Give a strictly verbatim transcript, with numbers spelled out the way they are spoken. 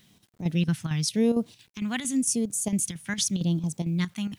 Rodrigo Flores Rue, and what has ensued since their first meeting has been nothing